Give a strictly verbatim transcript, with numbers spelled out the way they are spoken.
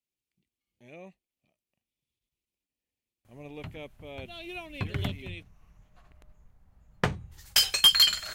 You know, I'm gonna look up. Uh, no, you don't need to look any.